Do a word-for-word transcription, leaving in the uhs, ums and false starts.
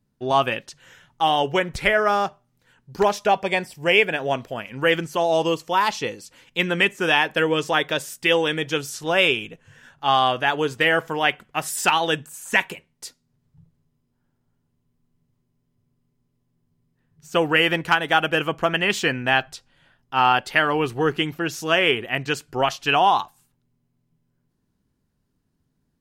Love it. Uh, when Tara brushed up against Raven at one point, and Raven saw all those flashes. In the midst of that, there was like a still image of Slade uh, that was there for like a solid second. So Raven kind of got a bit of a premonition that uh, Tara was working for Slade and just brushed it off.